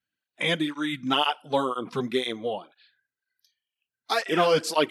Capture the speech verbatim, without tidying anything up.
Andy Reid not learn from game one? I, you know, it's like